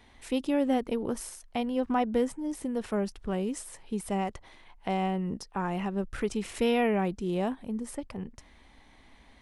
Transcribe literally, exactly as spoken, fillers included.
figure that it was any of my business in the first place, he said, and I have a pretty fair idea in the second.